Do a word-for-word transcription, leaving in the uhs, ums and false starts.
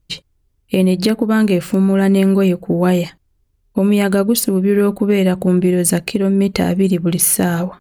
eno ejja kubanga efuumula n'engoye ku waya. Omuyaga gusuubirwa okubeera ku mbiro za kilomita abiri buli ssaawa.